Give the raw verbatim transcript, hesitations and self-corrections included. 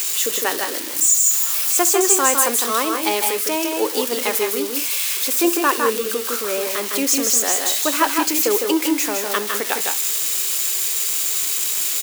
should develop this. Setting aside some time every day or even every week to think about your legal career and do some research will help you to feel in control and productive.